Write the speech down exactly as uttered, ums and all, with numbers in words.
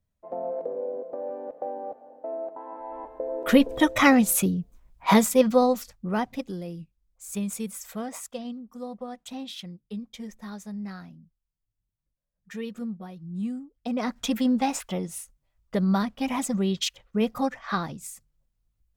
Cryptocurrency has evolved rapidly since it first gained global attention in two thousand nine. Driven by new and active investors, the market has reached record highs.